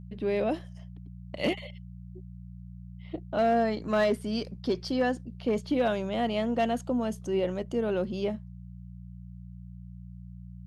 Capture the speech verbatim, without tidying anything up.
llueva. Ay, mae, sí, qué chivas, qué chiva, a mí me darían ganas como de estudiar meteorología.